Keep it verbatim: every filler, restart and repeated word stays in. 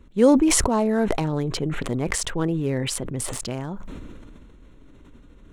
"You'll be Squire of Allington for the next twenty years," said Missus Dale.